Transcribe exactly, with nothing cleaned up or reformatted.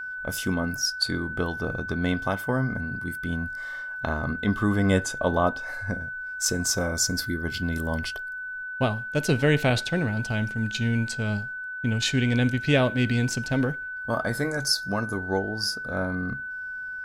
a few months to build uh, the main platform, and we've been um, improving it a lot since uh, since we originally launched. Wow, that's a very fast turnaround time from June to, you know, shooting an M V P out maybe in September. Well, I think that's one of the roles um,